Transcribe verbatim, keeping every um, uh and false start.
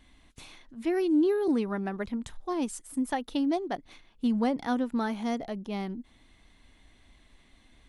Very nearly remembered him twice since I came in, but he went out of my head again.